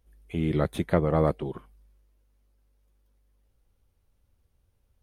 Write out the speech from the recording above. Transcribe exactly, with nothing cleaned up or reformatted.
Y la chica dorada tour.